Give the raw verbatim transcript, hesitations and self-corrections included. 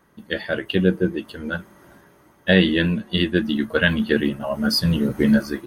Iḥerkel-d ad ikemmel ayen i d-yeggran gar yineɣmasen yugi azgen.